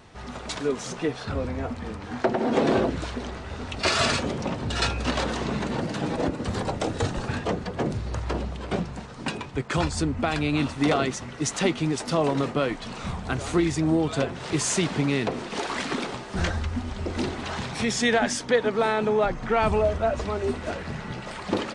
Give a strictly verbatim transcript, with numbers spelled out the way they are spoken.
Little skiff's holding up here. The constant banging into the ice is taking its toll on the boat, and freezing water is seeping in. If you see that spit of land, all that gravel, that's my new boat.